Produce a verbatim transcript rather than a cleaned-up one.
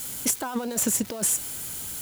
estava nessa situação.